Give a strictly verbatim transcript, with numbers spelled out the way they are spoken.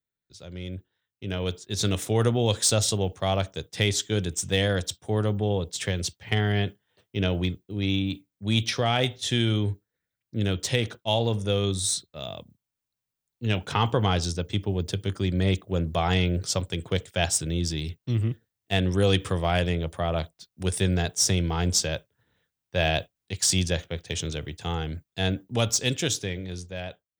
I mean, you know, it's it's an affordable, accessible product that tastes good. It's there. It's portable. It's transparent. You know, we we we try to, you know, take all of those, uh, you know, compromises that people would typically make when buying something quick, fast, and easy, hmm and really providing a product within that same mindset that exceeds expectations every time. And what's interesting is that